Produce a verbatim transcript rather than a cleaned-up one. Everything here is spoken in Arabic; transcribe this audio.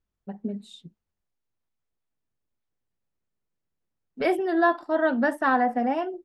ما كملش. باذن الله اتخرج بس على سلام،